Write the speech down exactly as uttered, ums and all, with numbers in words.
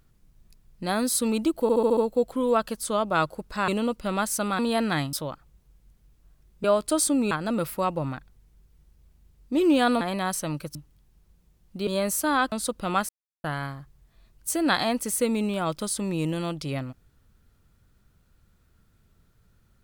Nanso medi kokuruwa ketewa baako pa eno no pɛm asɛm a me nan so a. De ɔtɔ so mi na mafu abɔma. Me nua no nan na asɛm ketewa. De yensa aka nso pɛm asa. Te na ɛnte sɛ me nua ɔtɔ so mi eno no de no.